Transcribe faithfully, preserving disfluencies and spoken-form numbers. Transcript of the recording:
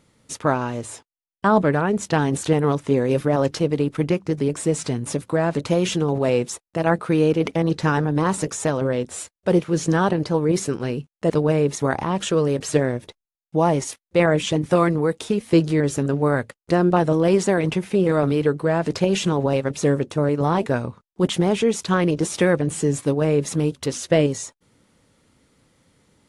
Surprise! Albert Einstein's general theory of relativity predicted the existence of gravitational waves that are created anytime a mass accelerates, but it was not until recently that the waves were actually observed. Weiss, Barish and Thorne were key figures in the work done by the Laser Interferometer Gravitational Wave Observatory LIGO, which measures tiny disturbances the waves make to space.